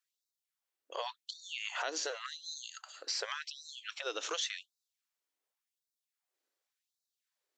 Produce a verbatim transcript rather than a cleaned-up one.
اوكي. حاسس ان سمعت عنه قبل كده، ده في روسيا.